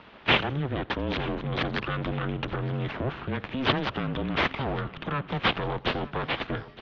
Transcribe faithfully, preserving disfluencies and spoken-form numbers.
Przynajmniej to zarówno ze względu na liczbę mnichów, jak i ze względu na skałę, która powstała przy opactwie.